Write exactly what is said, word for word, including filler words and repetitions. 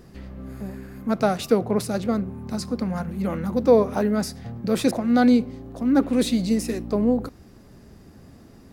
また人を殺す立場に立つこともある。いろんなことあります。どうしてこんなにこんな苦しい人生と思うか。